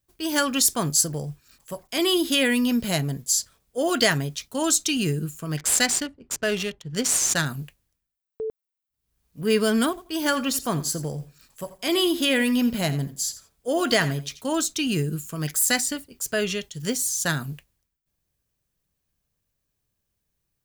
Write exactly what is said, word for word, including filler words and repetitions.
be held responsible for any hearing impairments or damage caused to you from excessive exposure to this sound. We will not be held responsible for any hearing impairments or damage caused to you from excessive exposure to this sound.